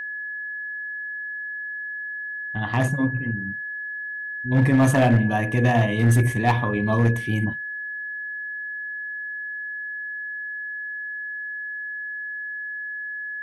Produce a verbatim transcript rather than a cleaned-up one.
انا حاسس ممكن ممكن مثلا بعد كده يمسك سلاح ويموت فينا.